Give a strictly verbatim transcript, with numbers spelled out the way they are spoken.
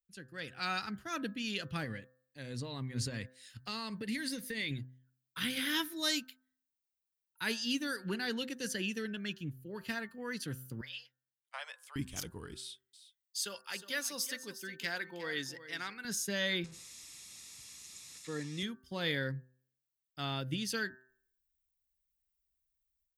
are great. Uh, I'm proud to be a pirate, is all I'm going to say. Um, but here's the thing. I have like, I either, when I look at this, I either end up making four categories or three. I'm at three categories. So I so guess I'll I stick guess with I'll three stick categories, categories. And I'm going to say for a new player, uh, these are